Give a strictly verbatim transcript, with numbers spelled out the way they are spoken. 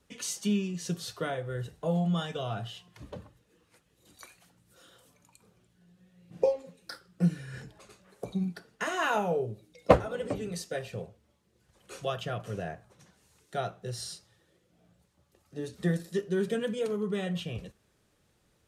sixty subscribers. Oh my gosh. Ow! I'm gonna be doing a special. Watch out for that. Got this. There's there's there's gonna be a rubber band chain.